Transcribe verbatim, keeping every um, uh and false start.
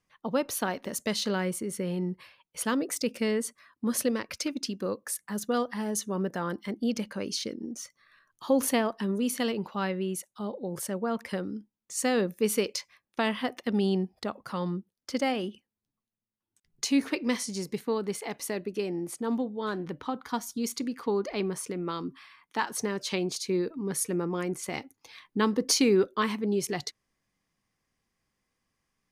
a website that specializes in Islamic stickers, Muslim activity books, as well as Ramadan and Eid decorations. Wholesale and reseller inquiries are also welcome. So visit farhat amin dot com today. Two quick messages before this episode begins. Number one, the podcast used to be called A Muslim Mum. That's now changed to Muslimah Mindset. Number two, I have a newsletter